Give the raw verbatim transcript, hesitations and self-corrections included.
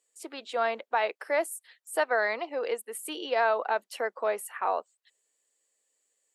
to be joined by Chris Severn, who is the C E O of Turquoise Health.